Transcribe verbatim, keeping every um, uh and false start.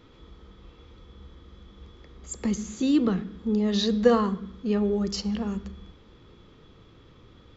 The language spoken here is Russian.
спасибо не ожидал я очень рад